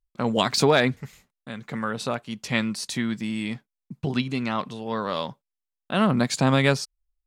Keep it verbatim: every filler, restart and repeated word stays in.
and walks away. And Komurasaki tends to the bleeding out Zoro. I don't know, next time, I guess,